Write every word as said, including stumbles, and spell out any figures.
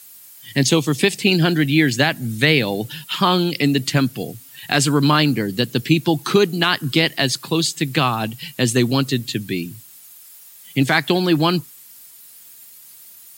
And so for fifteen hundred years, that veil hung in the temple as a reminder that the people could not get as close to God as they wanted to be. In fact, only one